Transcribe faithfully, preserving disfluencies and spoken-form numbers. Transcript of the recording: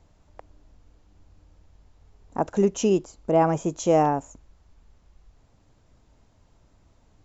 отключить прямо сейчас